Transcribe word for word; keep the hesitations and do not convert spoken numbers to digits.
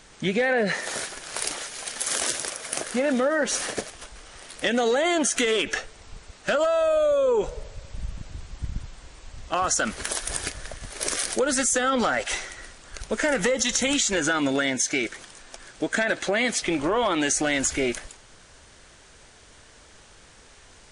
You gotta get immersed in the landscape. Hello! Awesome. What does it sound like? What kind of vegetation is on the landscape? What kind of plants can grow on this landscape?